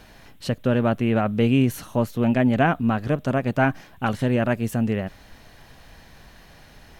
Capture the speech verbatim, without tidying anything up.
Sektore bati ba, begiz joztuen gainera, magrebtarrak eta algeriarrak izan diren.